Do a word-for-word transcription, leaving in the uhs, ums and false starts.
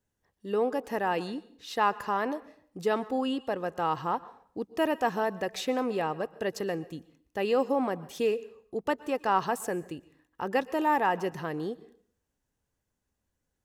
लोङ्गथराई, शाखान जम्पुई पर्वताः उत्तरतः दक्षिणं यावत् प्रचलन्ति, तयोः मध्ये उपत्यकाः सन्ति, अगरतला राजधानी